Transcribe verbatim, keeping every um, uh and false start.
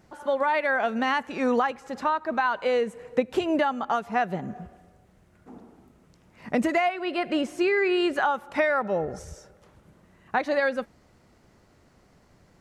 The Gospel writer of Matthew likes to talk about is the kingdom of heaven. And today we get these series of parables. Actually, there was a